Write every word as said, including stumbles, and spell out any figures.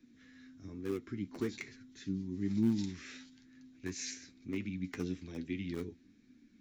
Um, they were pretty quick to remove this, maybe because of my video.